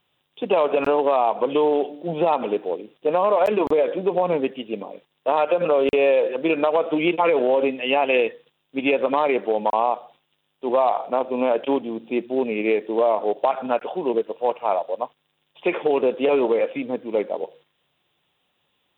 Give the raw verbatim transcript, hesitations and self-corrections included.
ဖြစ်တော့ကျွန်တော်တို့ကဘလို့ကူးစားမလဲပေါ့လေကျွန်တော်ကတော့အဲ့လိုပဲအထူးသဘောနဲ့ပဲကြည့်ချင်ပါတယ်ဒါဟာတက်မတော်ရဲ့ပြီးတော့နောက်ကသူရေးထားတဲ့ warning အရာလဲမီဒီယာသမားတွေပေါ်မှာသူကနောက်ဆုံးအကျိုးတူတည်ပို့နေတဲ့သူကဟို partner တစ်ခုလိုပဲ support ထားတာပေါ့နော် stakeholder တယောက်လိုပဲအစီအမံပြုလိုက်တာပေါ့